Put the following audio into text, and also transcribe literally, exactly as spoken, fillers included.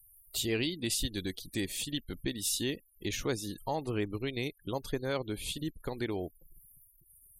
Thierry décide de quitter Philippe Pélissier et choisit André Brunet, l'entraîneur de Philippe Candeloro.